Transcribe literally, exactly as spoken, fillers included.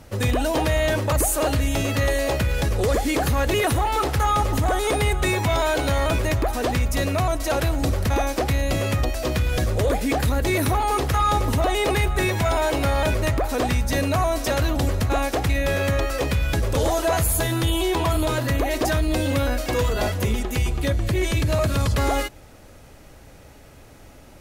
दिल में बसली रे ओही खरी हम तो भइनी दीवाना देखली जे नजर उठा के ओही खरी हम तो भइनी दीवाना देखली जे नजर उठा के तोरा से नीमन रे जनुआ तोरा दीदी के फिगर बा।